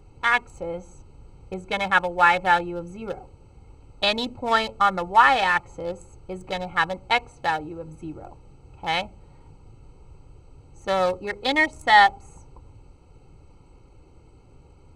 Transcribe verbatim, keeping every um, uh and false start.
axis is going to have a y value of zero. Any point on the y-axis is going to have an x value of zero. Okay? So your intercepts